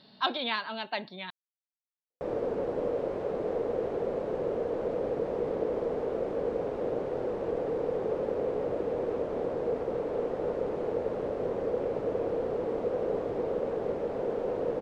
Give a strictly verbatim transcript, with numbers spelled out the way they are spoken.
เอากี่งานเอางานแต่งกี่งาน